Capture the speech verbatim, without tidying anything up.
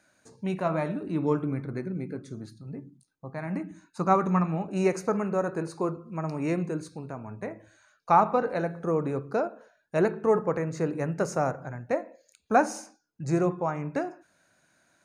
మీకు ఆ వాల్యూ ఈ వోల్ట్ మీటర్ దగ్గర మీకు అది చూపిస్తుంది. ఓకేనండి. సో కాబట్టి మనము ఈ ఎక్స్పెరిమెంట్ ద్వారా తెలుసుకో మనము ఏం తెలుసుకుంటామంటే కాపర్ ఎలక్ట్రోడ్ యొక్క ఎలక్ట్రోడ్ పొటెన్షియల్ ఎంత సార్ అని అంటే ప్లస్ జీరో పాయింట్